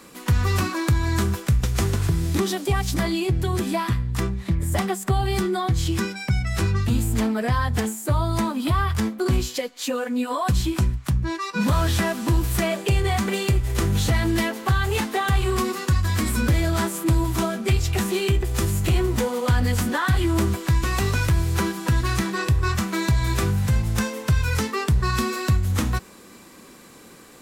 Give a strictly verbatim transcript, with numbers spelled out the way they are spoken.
Дуже вдячна літу я за казкові ночі, пісням рада солов'я блищать чорні очі. Може, був це і не брід, вже не пам'ятаю, змила сну водичка слід, з ким була, не знаю.